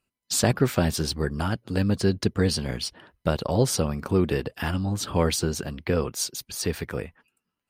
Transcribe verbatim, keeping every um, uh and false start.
Sacrifices were not limited to prisoners, but also included animals, horses, and goats specifically.